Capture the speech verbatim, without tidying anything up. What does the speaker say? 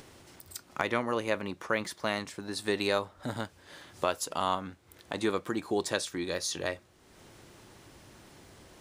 I don't really have any pranks planned for this video, but um, I do have a pretty cool test for you guys today.